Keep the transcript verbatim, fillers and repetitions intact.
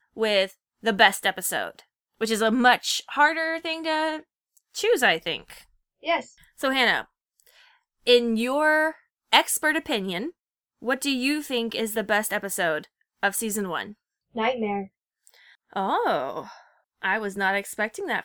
with the best episode, which is a much harder thing to choose, I think. Yes. So, Hannah, in your expert opinion, what do you think is the best episode of season one? Nightmare. Oh, I was not expecting that